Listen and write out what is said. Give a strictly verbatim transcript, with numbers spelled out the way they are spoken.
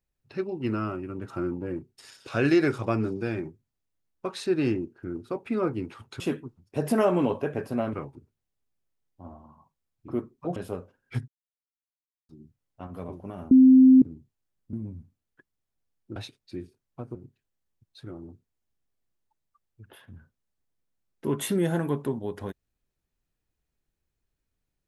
태국이나 이런 데 가는데 발리를 가봤는데 확실히 그 서핑하기는 혹시 좋더라고요. 베트남은 어때? 베트남. 아, 그 혹에서 안 가봤구나. 음, 음, 맛있지. 하도 지가 않아. 그치. 또 취미 하는 것도 뭐 더